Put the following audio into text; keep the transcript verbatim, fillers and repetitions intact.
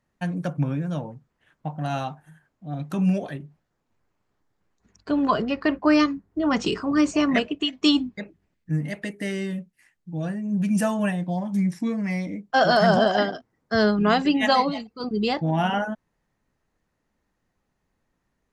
những tập mới nữa rồi. Hoặc là ờ, cơm nguội. Cơm nguội nghe quen quen nhưng mà chị không hay xem mấy F, cái tin tin. F, ép pê tê có Vinh Dâu này, có Huỳnh Phương này, ờ có ờ Thành ờ Hội ờ ấy. ờ Ờ, nói Vinh Vê en Dâu ấy. Huỳnh Phương thì biết. Có